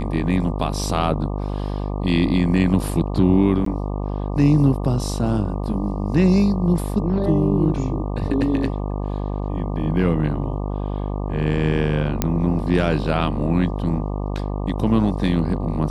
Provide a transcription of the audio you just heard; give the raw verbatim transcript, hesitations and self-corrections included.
nem no passado e, e nem no futuro. Nem no passado, nem no futuro. Entendeu, meu irmão? É, não, não viajar muito. E como eu não tenho uma